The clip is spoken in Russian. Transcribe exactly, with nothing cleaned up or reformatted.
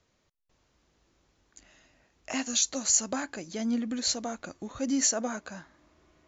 это что собака я не люблю собака уходи собака